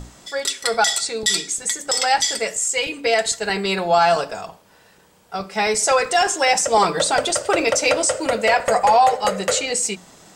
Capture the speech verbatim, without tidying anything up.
fridge for about two weeks. This is the last of that same batch that I made a while ago. Okay, so it does last longer. So I'm just putting a tablespoon of that for all of the chia seeds.